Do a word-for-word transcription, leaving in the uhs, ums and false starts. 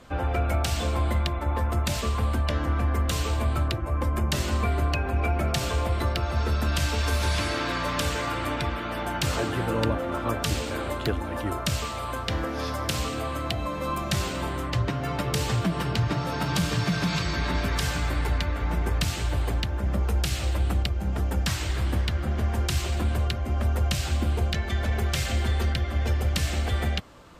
Kaikki voi olla hankkipäivä kilpakivu.